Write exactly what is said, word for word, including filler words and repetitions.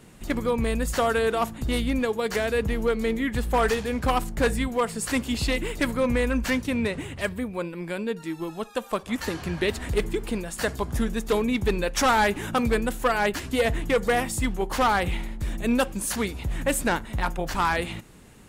Here we go, man, it started off. Yeah, you know I gotta do it, man. You just farted and coughed cause you were some stinky shit. Here we go, man, I'm drinking it. Everyone, I'm gonna do it. What the fuck you thinking, bitch? If you cannot step up to this, don't even uh, try. I'm gonna fry, yeah, your ass, you will cry. And nothing sweet, it's not apple pie.